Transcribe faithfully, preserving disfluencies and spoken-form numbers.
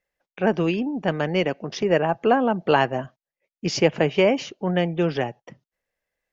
Reduïm de manera considerable l'amplada i s'hi afegeix un enllosat.